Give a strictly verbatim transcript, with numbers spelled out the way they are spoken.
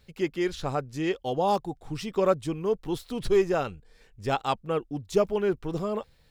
কেকের সাহায্যে অবাক ও খুশি করার জন্য প্রস্তুত হয়ে যান, যা আপনার উদযাপনের প্রধান।